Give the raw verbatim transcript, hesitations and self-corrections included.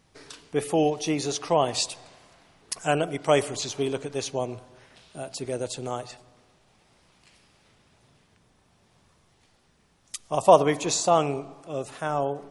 before Jesus Christ. And let me pray for us as we look at this one uh, together tonight. Our Father, we've just sung of how